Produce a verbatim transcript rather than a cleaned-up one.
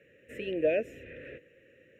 fingers